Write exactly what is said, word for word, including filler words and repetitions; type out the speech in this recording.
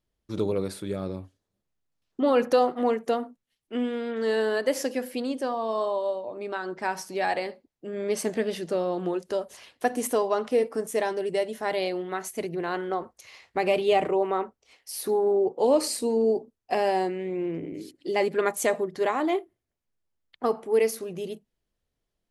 Tutto quello che hai studiato? Molto, molto. Mm, eh, adesso che ho finito mi manca studiare. Mm, Mi è sempre piaciuto molto. Infatti stavo anche considerando l'idea di fare un master di un anno, magari a Roma, su o su ehm, la diplomazia culturale oppure sul diritto